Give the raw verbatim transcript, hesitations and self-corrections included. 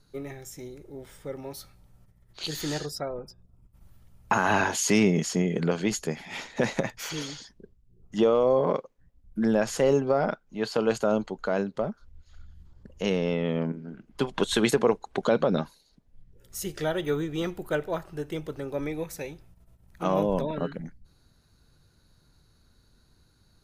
Delfines así, uff, hermoso. Delfines rosados. Ah, sí, sí, los viste. Sí. Yo, la selva, yo solo he estado en Pucallpa. Eh, ¿Tú pues, subiste por Pucallpa, no? Sí, claro, yo viví en Pucallpa bastante tiempo, tengo amigos ahí. Un Oh, ok. montón.